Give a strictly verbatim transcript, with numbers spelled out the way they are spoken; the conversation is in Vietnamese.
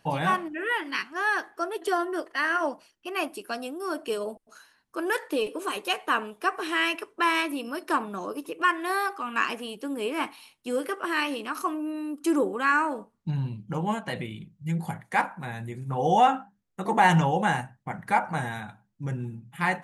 Ủa Cái á, bàn rất là nặng á, con nít chơi không được đâu. Cái này chỉ có những người kiểu con nít thì cũng phải chắc tầm cấp hai cấp ba thì mới cầm nổi cái chiếc banh á, còn lại thì tôi nghĩ là dưới cấp hai thì nó không chưa đủ đâu. ừ, đúng á, tại vì những khoảng cách mà những nố á, nó có ba nố mà khoảng cách mà mình hai